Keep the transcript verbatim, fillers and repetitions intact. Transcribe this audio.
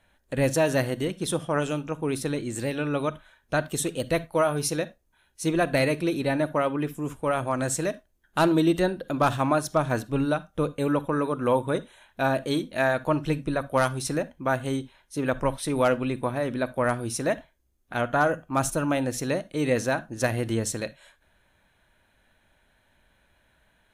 ৰেজা জাহেদিয়ে কিছু ষড়যন্ত্ৰ কৰিছিলে ইজৰাইলৰ লগত তাত কিছু এটেক কৰা হৈছিলে যিবিলাক ডাইৰেক্টলি ইৰানে কৰা বুলি প্ৰুফ কৰা হোৱা নাছিলে আন মিলিটেন্ট বা হামাস বা হাজবুল্লাহ তো এওঁলোকৰ লগত লগ হৈ এই কনফ্লিক্ট বিলাক কৰা হৈছিলে বা সেই যিবিলাক প্ৰক্সি ওয়াৰ বুলি কোৱা হয় এইবিলাক কৰা হৈছিলে আৰু তাৰ মাষ্টাৰমাইণ্ড আছিলে এই ৰেজা জাহেদি আছিলে